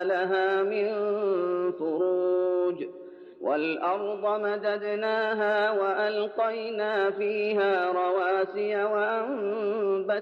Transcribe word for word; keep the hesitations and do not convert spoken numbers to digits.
لها من فروج والأرض مددناها وألقينا فيها رواسي وأنبتنا